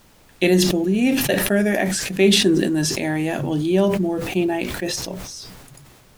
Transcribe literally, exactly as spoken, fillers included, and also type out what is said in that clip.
It is believed that further excavations in this area will yield more painite crystals.